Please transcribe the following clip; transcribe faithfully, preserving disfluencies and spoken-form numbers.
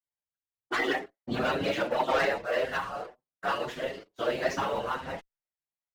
完了，你们也是国后也会然后办公室做一个项目嘛，还是